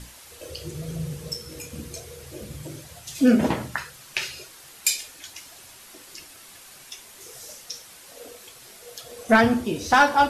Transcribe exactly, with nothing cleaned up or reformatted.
Hmm. Crunchy. Shout out